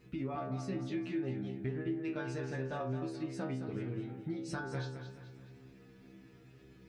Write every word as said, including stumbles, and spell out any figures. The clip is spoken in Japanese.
P はにせんじゅうきゅうねんにベルリンで開催された ウェブスリー サミットベルリンに参加した。